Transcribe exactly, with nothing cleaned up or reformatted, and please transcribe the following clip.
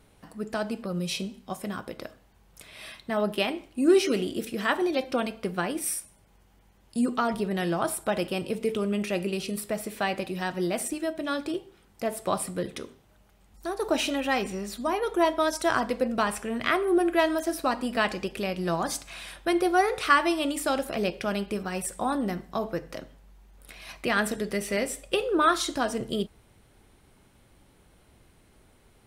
without the permission of an arbiter. Now again, usually if you have an electronic device, you are given a loss, but again, if the atonement regulations specify that you have a less severe penalty, that's possible too. Now the question arises, why were Grandmaster Adipan Bhaskaran and woman Grandmaster Swati Ghate declared lost when they weren't having any sort of electronic device on them or with them? The answer to this is, in March two thousand eight,